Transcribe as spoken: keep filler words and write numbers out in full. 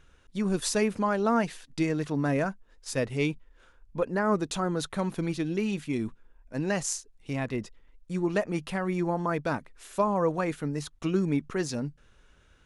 "You have saved my life, dear little Maia," said he, "but now the time has come for me to leave you, unless," he added, "you will let me carry you on my back, far away from this gloomy prison."